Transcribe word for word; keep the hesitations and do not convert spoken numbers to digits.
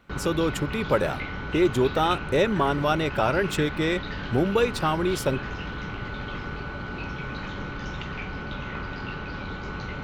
સદો છૂટી પડ્યા એ જોતાં એમ માનવાને કારણ છે કે મુંબઈ છાવણી સંક